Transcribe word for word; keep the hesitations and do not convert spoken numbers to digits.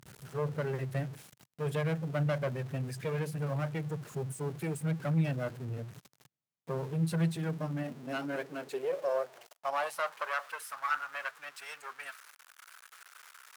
Upload कर लेते हैं तो जगह को गंदा कर देते हैं, जिसकी वजह से जो वहाँ की जो खूबसूरती उसमें कमी आ जाती है। तो इन सभी चीज़ों को हमें ध्यान में रखना चाहिए और हमारे साथ पर्याप्त सामान हमें रखने चाहिए जो भी